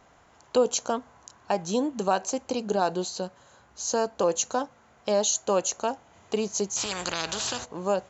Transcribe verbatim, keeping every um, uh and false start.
точка один двадцать три градуса с точка эш точка тридцать семь градусов в